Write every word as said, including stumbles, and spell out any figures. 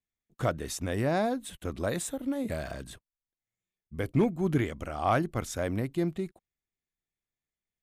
Kad es neēdzu, tad lai es ar neēdzu. Bet nu gudrie brāļi par saimniekiem tiku.